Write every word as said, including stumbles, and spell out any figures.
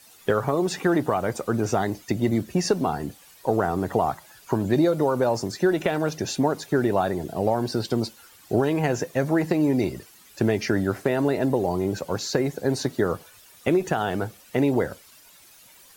Their home security products are designed to give you peace of mind around the clock. From video doorbells and security cameras to smart security lighting and alarm systems, Ring has everything you need to make sure your family and belongings are safe and secure anytime, anywhere.